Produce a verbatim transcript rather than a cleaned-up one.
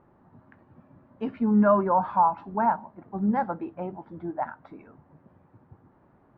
If you know your heart well, it will never be able to do that to you.